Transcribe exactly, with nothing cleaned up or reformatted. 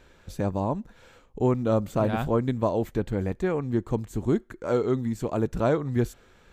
sehr warm. Und ähm, seine ja. Freundin war auf der Toilette und wir kommen zurück, äh, irgendwie so alle drei und wir